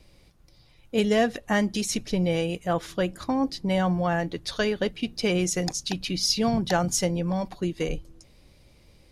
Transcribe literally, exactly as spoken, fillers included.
Élève indiscipliné, elle fréquente néanmoins de très réputées institutions d'enseignement privé.